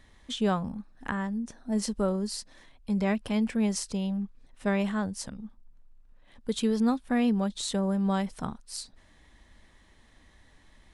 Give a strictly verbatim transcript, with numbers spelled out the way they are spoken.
young and, I suppose, in their country esteem, very handsome, but she was not very much so in my thoughts.